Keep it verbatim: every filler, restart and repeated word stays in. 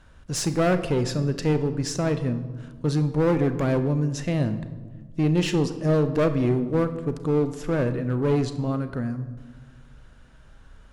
The cigar case on the table beside him was embroidered by a woman's hand. The initials L W worked with gold thread in a raised monogram.